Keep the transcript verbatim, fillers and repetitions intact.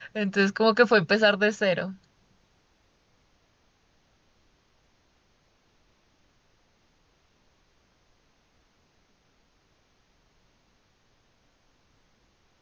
Entonces como que fue empezar de cero.